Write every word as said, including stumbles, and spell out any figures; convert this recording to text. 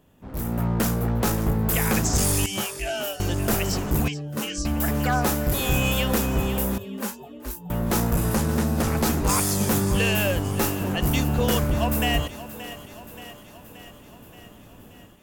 Got a legal advice with this record. Hard to, hard to learn a new chord or melody.